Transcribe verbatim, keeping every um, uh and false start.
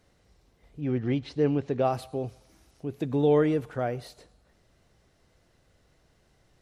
You would reach them with the gospel, with the glory of Christ.